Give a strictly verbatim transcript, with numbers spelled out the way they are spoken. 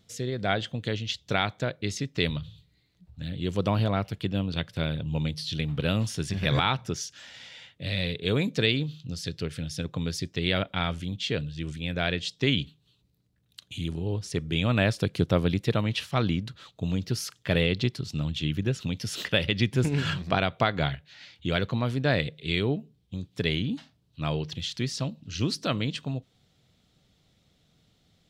seriedade com que a gente trata esse tema, né? E eu vou dar um relato aqui, já que está momentos de lembranças e relatos. É, eu entrei no setor financeiro, como eu citei, há, há vinte anos, e eu vinha da área de T I. E vou ser bem honesto aqui, eu estava literalmente falido, com muitos créditos, não dívidas, muitos créditos para pagar. E olha como a vida é. Eu entrei na outra instituição justamente como